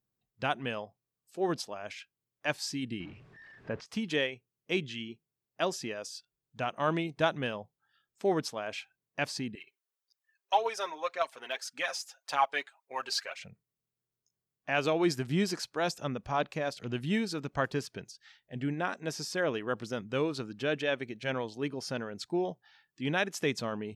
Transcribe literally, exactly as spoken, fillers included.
dot mil forward slash FCD. That's tjaglcs dot army dot mil forward slash FCD. Always on the lookout for the next guest, topic, or discussion. As always, the views expressed on the podcast are the views of the participants and do not necessarily represent those of the Judge Advocate General's Legal Center and School, the United States Army,